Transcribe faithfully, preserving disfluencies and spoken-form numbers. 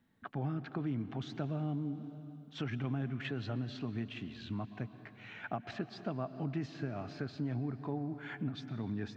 K pohádkovým postavám, což do mé duše zaneslo větší zmatek, a představa Odysea se Sněhurkou na Staroměstském